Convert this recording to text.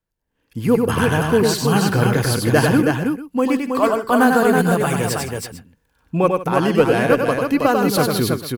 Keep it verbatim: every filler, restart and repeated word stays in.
यो भाडाको स्मार्ट घरका सुविधाहरू मैले कल्पना गरे भन्दा बाहिर छन्। म ताली बजाएर बत्ती बाल्न सक्छु।